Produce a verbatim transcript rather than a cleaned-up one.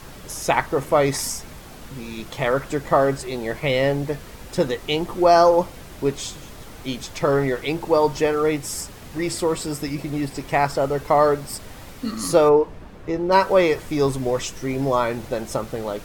sacrifice the character cards in your hand to the Inkwell, which each turn your Inkwell generates resources that you can use to cast other cards. Mm-hmm. So in that way it feels more streamlined than something like